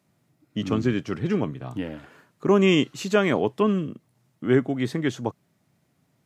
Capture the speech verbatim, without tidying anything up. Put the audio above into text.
이 전세 대출을 해준 겁니다. 예. 그러니 시장에 어떤 왜곡이 생길 수밖에